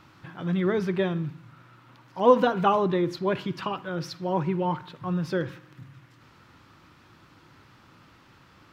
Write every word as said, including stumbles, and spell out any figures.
and then he rose again. All of that validates what he taught us while he walked on this earth.